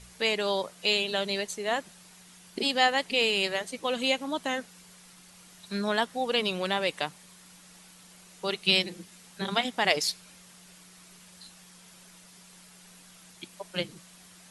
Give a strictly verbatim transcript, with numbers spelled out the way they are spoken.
pero en la universidad privada que da psicología como tal, no la cubre ninguna beca, porque nada más es para eso. Hombre,